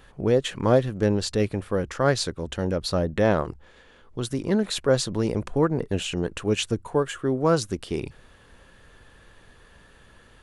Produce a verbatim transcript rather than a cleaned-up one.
which might have been mistaken for a tricycle turned upside down, was the inexpressibly important instrument to which the corkscrew was the key.